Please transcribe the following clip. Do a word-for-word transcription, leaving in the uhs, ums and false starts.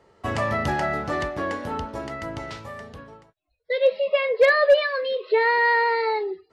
这里是讲周边有你站。